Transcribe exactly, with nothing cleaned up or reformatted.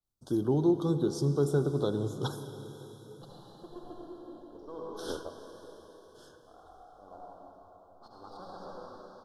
で、労働環境で心配されたことあります？